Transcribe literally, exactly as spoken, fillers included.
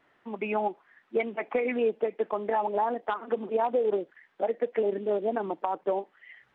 முடியும் என்ற கேள்வியை கேட்டுக்கொண்டு அவங்களால தாங்க முடியாத ஒரு வருத்தத்தில் இருந்ததை நம்ம பார்த்தோம்.